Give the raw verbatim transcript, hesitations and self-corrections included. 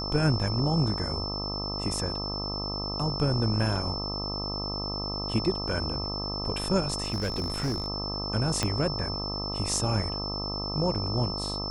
burned them long ago," she said. "I'll burn them now." He did burn them, but first he read them through, and as he read them, he sighed, more than once.